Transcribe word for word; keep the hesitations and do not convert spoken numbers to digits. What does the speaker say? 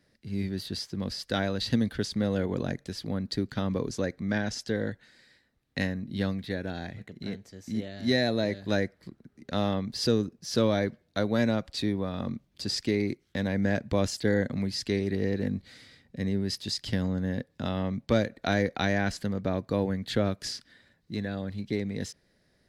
He was just the most stylish. Him and Chris Miller were like this one two combo. It was like Master and Young Jedi. Like Apprentice, yeah. Yeah, like yeah. like um so so I, I went up to um to skate and I met Buster and we skated and and he was just killing it. Um but I, I asked him about Going Chucks, you know, and he gave me a